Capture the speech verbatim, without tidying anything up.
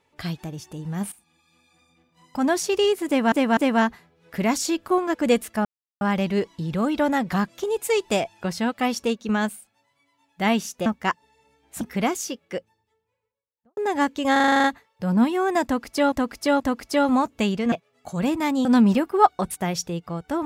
書いたりしています。このシリーズではではではクラシック音楽で使われるいろいろな楽器についてご紹介していきます。題してのかクラシック、どんな楽器がどのような特徴特徴特徴を持っているので、これなりの魅力をお伝えしていこうと思います。